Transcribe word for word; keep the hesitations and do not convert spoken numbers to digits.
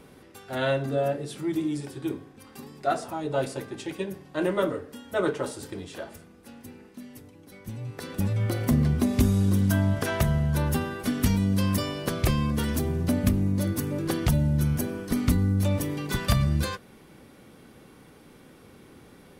and uh, it's really easy to do. That's how I dissect the chicken, and remember, never trust a skinny chef.